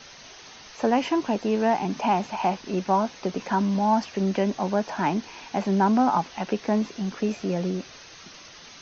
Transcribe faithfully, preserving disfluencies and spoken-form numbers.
Selection criteria and tests have evolved to become more stringent over time as the number of applicants increased yearly.